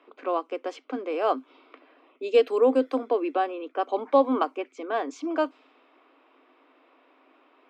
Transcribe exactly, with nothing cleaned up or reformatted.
들어왔겠다 싶은데요. 이게 도로교통법 위반이니까 범법은 맞겠지만 심각